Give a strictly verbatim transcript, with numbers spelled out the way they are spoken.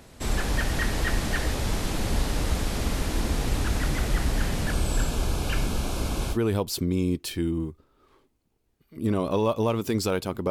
Really helps me to, you know, a lot, a lot of the things that I talk about